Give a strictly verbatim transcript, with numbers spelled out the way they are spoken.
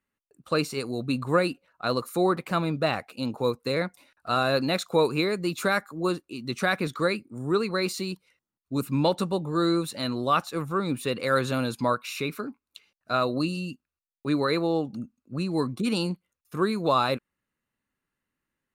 place, it will be great. I look forward to coming back, end quote there. Uh, next quote here, the track was the track is great, really racy, with multiple grooves and lots of room, said Arizona's Mark Schaefer. Uh, we we were able, we were getting three wide